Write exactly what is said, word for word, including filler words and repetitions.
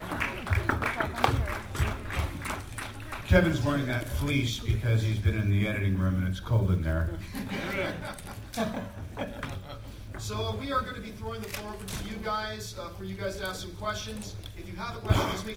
Kevin's wearing that fleece because he's been in the editing room and it's cold in there. So uh, we are going to be throwing the floor open to you guys, uh, for you guys to ask some questions. If you have a question, just make